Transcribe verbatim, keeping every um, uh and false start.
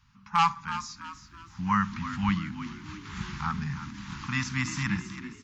prophets who were before you. Amen. Please be seated.